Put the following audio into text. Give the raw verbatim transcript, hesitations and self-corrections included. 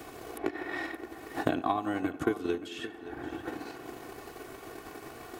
an honor and a privilege